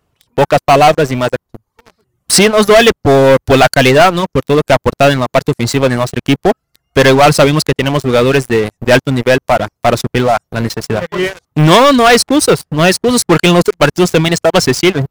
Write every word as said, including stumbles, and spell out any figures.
Pocas palabras y más acción. Sí nos duele por, por la calidad, ¿no? Por todo lo que ha aportado en la parte ofensiva de nuestro equipo, pero igual sabemos que tenemos jugadores de, de alto nivel para, para suplir la, la necesidad. No, no hay excusas, no hay excusas porque en los otros partidos también estaba Cecilio.